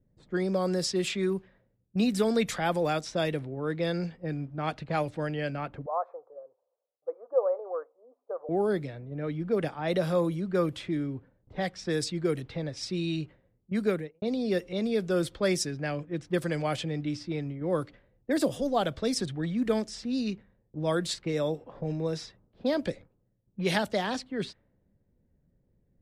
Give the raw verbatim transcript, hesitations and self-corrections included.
stream on this issue needs only travel outside of Oregon and not to California, not to Washington. But you go anywhere east of Oregon, you know, you go to Idaho, you go to Texas, you go to Tennessee, you go to any any of those places. Now, it's different in Washington, D C and New York. There's a whole lot of places where you don't see large-scale homeless camping. You have to ask yourself,